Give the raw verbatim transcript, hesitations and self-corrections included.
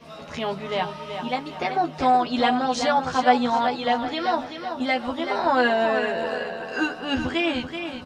triangulaire. Il a mis tellement de temps, il a mangé en travaillant, il a vraiment, il a vraiment euh, œuvré